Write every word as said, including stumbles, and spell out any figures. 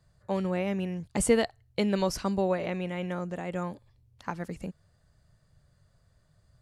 own way. I mean, I say that in the most humble way. I mean, I know that I don't have everything.